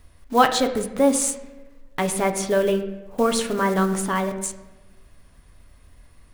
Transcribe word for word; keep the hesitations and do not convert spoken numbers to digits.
What ship is this? I said slowly, hoarse from my long silence.